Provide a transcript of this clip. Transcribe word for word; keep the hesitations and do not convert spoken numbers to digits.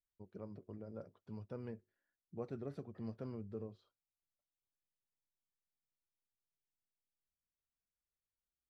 والكلام ده كله. لا كنت مهتم بوقت الدراسة، كنت مهتم بالدراسة.